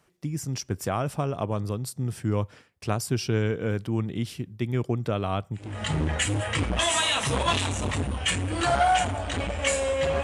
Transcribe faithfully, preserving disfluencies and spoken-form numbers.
diesen Spezialfall, aber ansonsten für klassische äh, Du und ich Dinge runterladen.